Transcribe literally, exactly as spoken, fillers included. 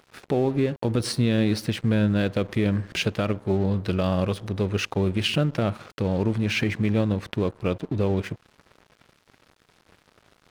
w połowie. Obecnie jesteśmy na etapie przetargu dla rozbudowy szkoły w Wieszczętach. To również sześć milionów. Tu akurat udało się